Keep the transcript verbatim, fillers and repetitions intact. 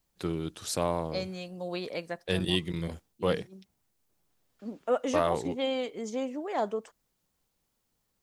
de tout ça. Énigme, oui, exactement. Énigme, ouais. Et- Euh, Je Bah, pense que oh, j'ai j'ai joué à d'autres